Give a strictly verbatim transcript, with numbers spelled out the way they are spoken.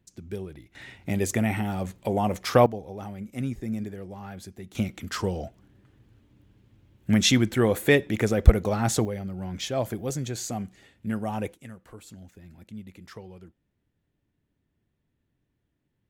stability, and it's going to have a lot of trouble allowing anything into their lives that they can't control. When she would throw a fit because I put a glass away on the wrong shelf, it wasn't just some neurotic interpersonal thing, like you need to control other